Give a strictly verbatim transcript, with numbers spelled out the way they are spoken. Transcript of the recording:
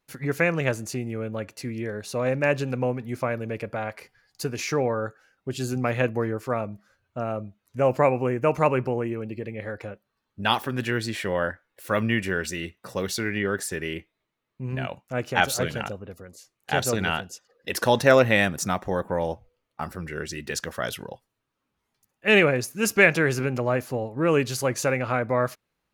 your family hasn't seen you in like two years. So I imagine the moment you finally make it back to the shore, which is in my head where you're from, um, they'll probably they'll probably bully you into getting a haircut. Not from the Jersey Shore, from New Jersey, closer to New York City. Mm-hmm. No, I can't. Absolutely I can't not. tell the difference. Can't absolutely the not. Difference. It's called Taylor ham. It's not pork roll. I'm from Jersey. Disco fries rule. Anyways, this banter has been delightful. Really, just like setting a high bar.